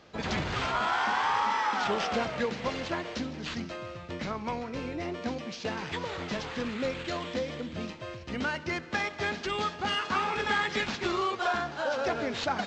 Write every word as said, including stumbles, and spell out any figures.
So strap your bums right to the seat. Come on in and don't be shy. Just to make your day complete. You might get baked into a pie on the magic scuba. Step inside.